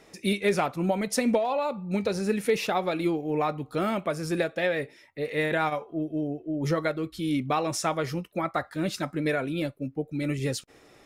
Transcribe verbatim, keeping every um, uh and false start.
E, exato, no momento sem bola, muitas vezes ele fechava ali o, o lado do campo, às vezes ele até é, era o, o, o jogador que balançava junto com o atacante na primeira linha, com um pouco menos de resposta.